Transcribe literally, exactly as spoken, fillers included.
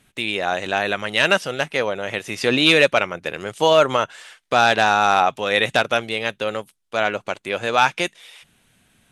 actividades. Las de la mañana son las que, bueno, ejercicio libre para mantenerme en forma, para poder estar también a tono para los partidos de básquet.